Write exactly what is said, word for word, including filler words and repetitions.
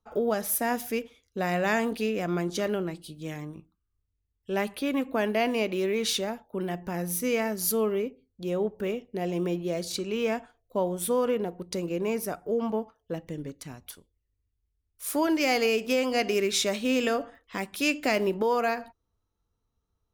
ua safi la rangi ya manjano na kijani. Lakini kwa ndani ya dirisha kuna pazia zuri jeupe na limejiachilia kwa uzuri na kutengeneza umbo la pembe tatu. Fundi aliyejenga dirisha hilo hakika ni bora